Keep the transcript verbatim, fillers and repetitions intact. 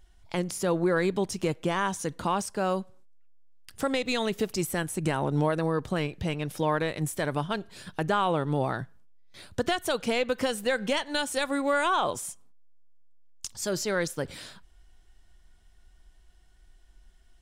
And so we were able to get gas at Costco for maybe only fifty cents a gallon more than we were pay- paying in Florida instead of a, hun- a dollar more. But that's okay because they're getting us everywhere else. So seriously,